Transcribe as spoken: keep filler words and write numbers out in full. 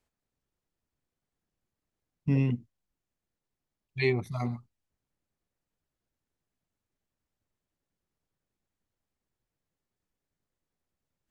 امم. ايوه فاهم.